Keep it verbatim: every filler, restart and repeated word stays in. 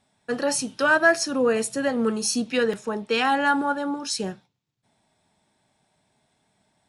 Se encuentra situada al suroeste del municipio de Fuente Álamo de Murcia.